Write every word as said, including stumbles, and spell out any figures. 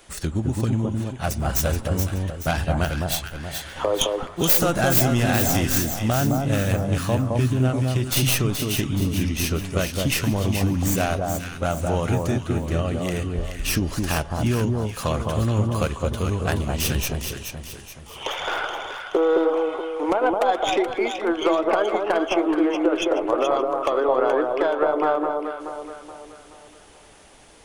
گفتگو بکنیم و از محضرتون بهره مند بشیم. استاد عظیمی عزیز، من میخوام بدونم که چی شد که اینجوری شد و کی شما رو گول زد و وارد دنیای شوخ طبعی و کارتون و کاریکاتور و انیمیشن شد؟ من بچگیش ذاتاً یک همچین رویی داشتم. حالا کار هنری کردم هم